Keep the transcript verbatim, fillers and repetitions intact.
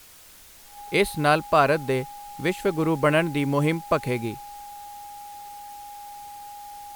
ਇਸ ਨਾਲ ਭਾਰਤ ਦੇ ਵਿਸ਼ਵ ਗੁਰੂ ਬਣਨ ਦੀ ਮੁਹਿੰਮ ਭਖੇਗੀ।